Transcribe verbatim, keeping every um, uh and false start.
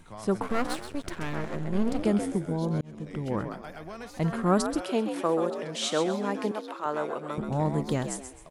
So Cross retired and leaned against the wall near the door, and Cross became forward and shone like an Apollo among all the guests.